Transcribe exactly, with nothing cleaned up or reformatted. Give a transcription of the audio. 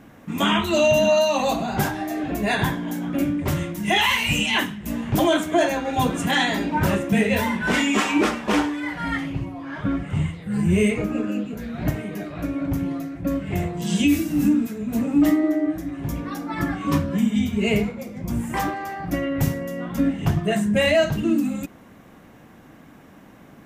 My Lord. Hey, I want to play that one more time. Let's play it. Yeah. You. Yes. Let's play a blues.